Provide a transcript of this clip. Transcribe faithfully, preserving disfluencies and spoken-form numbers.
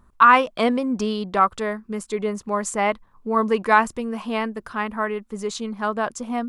"I am indeed, doctor," Mister Dinsmore said, warmly grasping the hand the kind-hearted physician held out to him.